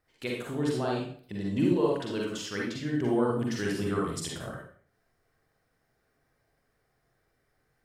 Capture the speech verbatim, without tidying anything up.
Get Coors Light in the new look delivered straight to your door with Drizzly or Instacart.